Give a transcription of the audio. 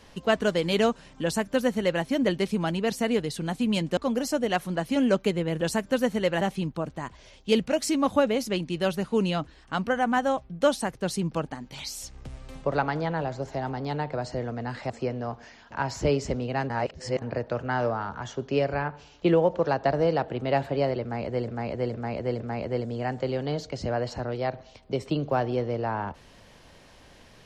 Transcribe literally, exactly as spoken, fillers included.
El cuatro de enero, los actos de celebración del décimo aniversario de su nacimiento, Congreso de la Fundación Lo que de Ver, los actos de celebración importa. Y el próximo jueves, veintidós de junio, han programado dos actos importantes. Por la mañana, a las doce de la mañana, que va a ser el homenaje haciendo a seis emigrantes que se han retornado a, a su tierra. Y luego por la tarde, la primera feria del, ema, del, ema, del, ema, del, ema, del emigrante leonés, que se va a desarrollar de cinco a diez de la